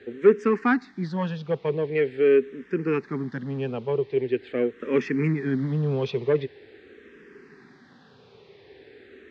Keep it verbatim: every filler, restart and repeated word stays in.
wycofać i złożyć go ponownie w tym dodatkowym terminie naboru, który będzie trwał osiem, minimum osiem godzin.